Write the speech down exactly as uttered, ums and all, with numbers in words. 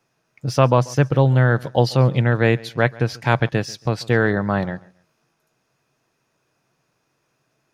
The suboccipital nerve also innervates rectus capitis posterior minor.